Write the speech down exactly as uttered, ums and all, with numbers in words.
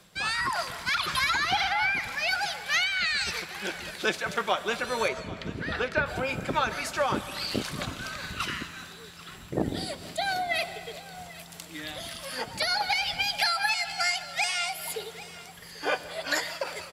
Ow! I got it! Really bad! Lift up her butt. Lift up her waist. Lift up, breathe. Come on, be strong. Don't make, yeah. Don't make me go in like this!